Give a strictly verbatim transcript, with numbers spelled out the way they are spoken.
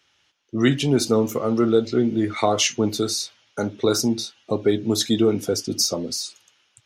The region is known for unrelentingly harsh winters and pleasant, albeit mosquito-infested, summers.